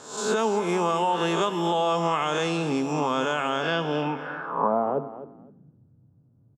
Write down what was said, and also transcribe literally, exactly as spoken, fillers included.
السوء وغضب الله عليهم ولعنهم